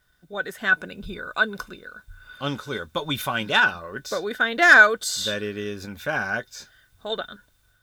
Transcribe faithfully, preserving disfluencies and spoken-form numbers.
what is happening here. Unclear. Unclear. But we find out... But we find out... That it is, in fact... Hold on.